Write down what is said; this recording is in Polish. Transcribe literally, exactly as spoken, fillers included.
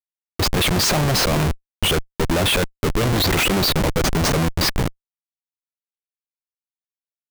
Jesteśmy sam na sam, że Podlasia i regiony wzruszone są obecnym stanowiskiem.